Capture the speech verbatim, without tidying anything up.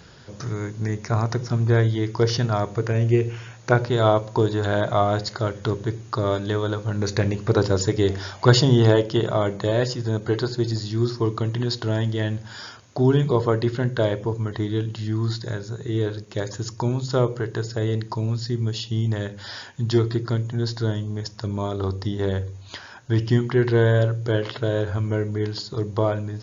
ने कहाँ तक समझा ये क्वेश्चन आप बताएंगे ताकि आपको जो है आज का टॉपिक का लेवल ऑफ अंडरस्टैंडिंग पता चल सके। क्वेश्चन ये है कि आ dash is an apparatus which is used for continuous drying and cooling of a different type of material used as air gases। कौन सा apparatus है, यानी कौन सी मशीन है जो कि continuous drying में इस्तेमाल होती है। Vacuum dryer, belt dryer, hammer mills और बॉल मिल्स।